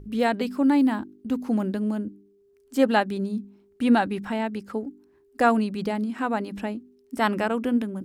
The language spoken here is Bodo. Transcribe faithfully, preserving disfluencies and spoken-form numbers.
बियादैखौ नायना दुखु मोनदोंमोन जेब्ला बिनि बिमा बिफाया बिखौ गावनि बिदानि हाबानिफ्राय जानगाराव दोनदोंमोन।